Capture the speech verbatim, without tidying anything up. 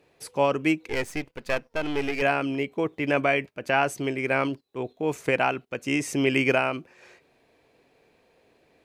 ascorbic acid पचहत्तर milligram, nicotinamide पचास milligram, tocopherol पच्चीस मिलीग्राम,